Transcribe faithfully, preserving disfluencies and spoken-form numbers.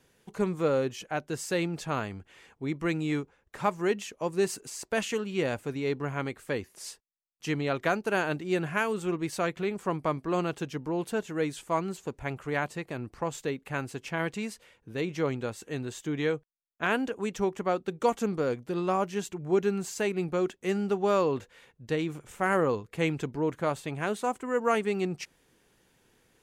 converge at the same time. We bring you coverage of this special year for the Abrahamic faiths. Jimmy Alcantara and Ian Howes will be cycling from Pamplona to Gibraltar to raise funds for pancreatic and prostate cancer charities. They joined us in the studio. And we talked about the Gothenburg, the largest wooden sailing boat in the world. Dave Farrell came to Broadcasting House after arriving in... Ch-